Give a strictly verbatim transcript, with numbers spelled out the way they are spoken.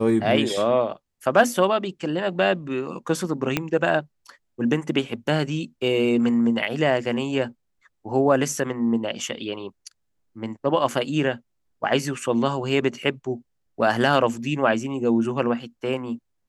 طيب ايوه ماشي. اه. فبس هو بقى بيكلمك بقى بقصة ابراهيم ده بقى، والبنت بيحبها دي آه، من من عيلة غنية، وهو لسه من من عش- يعني من طبقة فقيرة، وعايز يوصل لها وهي بتحبه، واهلها رافضين وعايزين يجوزوها لواحد تاني.